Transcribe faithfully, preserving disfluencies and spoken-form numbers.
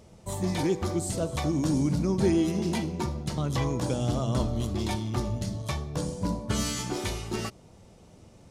සිවෙකු සතු නොවේ අනුගාමිනී